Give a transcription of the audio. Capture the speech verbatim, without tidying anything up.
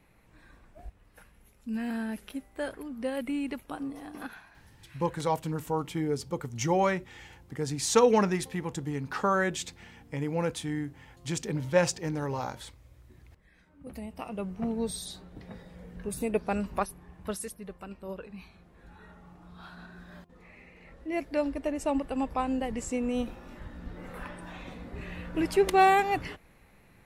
Nah, kita udah di depannya. This book is often referred to as a book of joy because he so wanted these people to be encouraged and he wanted to just invest in their lives. Oh, ternyata ada bus. Busnya depan pas persis di depan tower ini. Lihat dong, kita disambut sama panda di sini. Lucu banget.